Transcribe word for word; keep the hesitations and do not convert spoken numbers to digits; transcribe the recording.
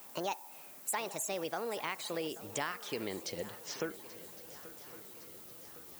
And yet, scientists say we've only actually documented thirteen